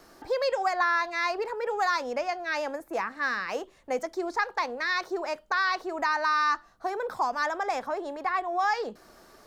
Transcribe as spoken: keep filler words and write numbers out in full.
พี่ไม่ดูเวลาไงพี่ทำไม่ดูเวลาอย่างนี้ได้ยังไงอะมันเสียหายไหนจะคิวช่างแต่งหน้าคิวเอ็กต้าคิวดาราเฮ้ยมันขอมาแล้วมาเลทเขาอย่างนี้ไม่ได้นะเว้ย